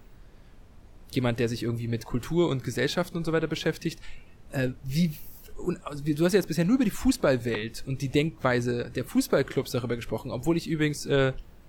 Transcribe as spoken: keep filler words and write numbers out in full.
jemand, der sich irgendwie mit Kultur und Gesellschaft und so weiter beschäftigt. Äh, wie und, also, du hast ja jetzt bisher nur über die Fußballwelt und die Denkweise der Fußballclubs darüber gesprochen, obwohl ich übrigens äh,